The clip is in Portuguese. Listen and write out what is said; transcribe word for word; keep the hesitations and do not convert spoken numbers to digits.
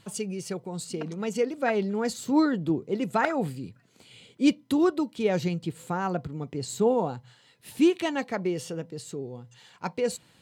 seguir seu conselho, mas ele vai, ele não é surdo, ele vai ouvir. E tudo que a gente fala para uma pessoa fica na cabeça da pessoa. A pessoa